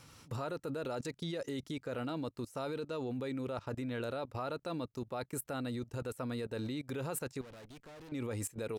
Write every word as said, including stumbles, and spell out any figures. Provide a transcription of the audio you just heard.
ಭಾರತದ ರಾಜಕೀಯ ಏಕೀಕರಣ ಮತ್ತು ಸಾವಿರದ ಒಂಬೈನೂರ ಹದಿನೇಳರ ಭಾರತ ಮತ್ತು ಪಾಕಿಸ್ತಾನ ಯುದ್ಧದ ಸಮಯದಲ್ಲಿ ಗೃಹ ಸಚಿವರಾಗಿ ಕಾರ್ಯನಿರ್ವಹಿಸಿದರು.